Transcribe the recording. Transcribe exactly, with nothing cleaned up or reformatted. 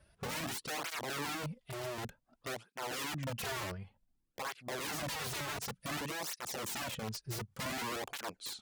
When you start early and of age generally, like the reasonable resemblance of images and sensations is of primary importance.